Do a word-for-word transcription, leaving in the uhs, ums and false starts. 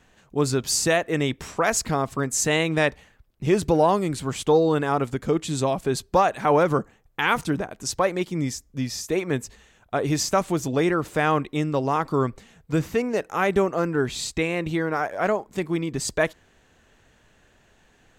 was upset in a press conference saying that his belongings were stolen out of the coach's office. But, however, after that, despite making these, these statements, uh, his stuff was later found in the locker room. The thing that I don't understand here, and I, I don't think we need to speculate,